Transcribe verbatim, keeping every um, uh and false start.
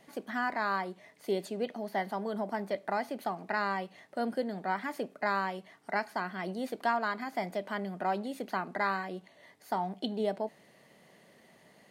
สิบห้ารายเสียชีวิต หกแสนสองหมื่นหกพันเจ็ดร้อยสิบสอง รายเพิ่มขึ้นหนึ่งร้อยห้าสิบรายรักษาหายยี่สิบเก้าล้านห้าแสนเจ็ดพันหนึ่งร้อยยี่สิบสามรายสองอินเดียพบ